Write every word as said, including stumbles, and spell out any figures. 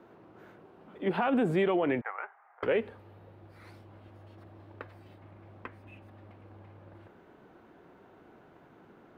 you have the zero one interval, right?